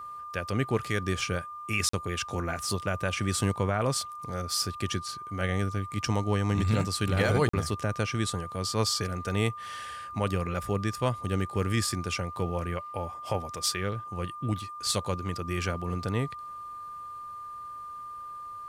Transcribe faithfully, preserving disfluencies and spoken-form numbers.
Tehát amikor kérdésre éjszaka és korlátozott látási viszonyok a válasz, ezt egy kicsit megengedett, hogy kicsomagoljam, hogy mit jelent az, hogy Igen, korlátozott látási viszonyok. Az azt jelenteni, magyarra lefordítva, hogy amikor vízszintesen kavarja a havat a szél, vagy úgy szakad, mint a dézsából öntenék,